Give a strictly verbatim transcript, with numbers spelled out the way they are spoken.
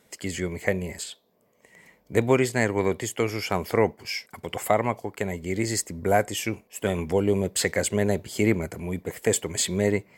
της βιομηχανίας. Δεν μπορείς να εργοδοτείς τόσους ανθρώπους από το φάρμακο και να γυρίζεις την πλάτη σου στο εμβόλιο με ψεκασμένα επιχειρήματα, μου είπε χθες το μεσημέρι